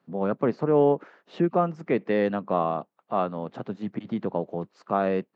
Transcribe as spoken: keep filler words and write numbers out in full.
もうやっぱりそれを習慣づけて、なんか、あの、チャット ジーピーティー とかをこう使え